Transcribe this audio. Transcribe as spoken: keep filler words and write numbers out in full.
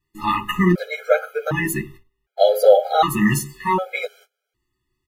are currently recognizing, although others have been